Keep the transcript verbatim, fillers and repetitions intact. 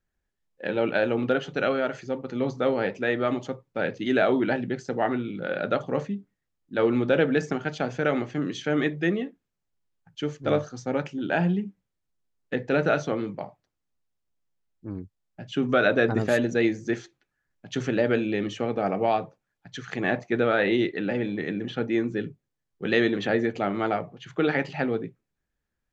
لو لو مدرب شاطر قوي يعرف يظبط اللغز ده، وهتلاقي بقى ماتشات تقيله قوي والاهلي بيكسب وعامل اداء خرافي. لو المدرب لسه ما خدش على الفرقه وما فهم مش فاهم ايه الدنيا، هتشوف ثلاث مم. خسارات للاهلي، الثلاثه اسوأ من بعض. مم. هتشوف بقى الاداء انا الدفاعي بس... اللي زي الزفت، هتشوف اللعيبه اللي مش واخده على بعض، هتشوف خناقات كده بقى، ايه اللعيب اللي اللي مش راضي ينزل، واللعيب اللي مش عايز يطلع من الملعب، وتشوف كل الحاجات الحلوه دي.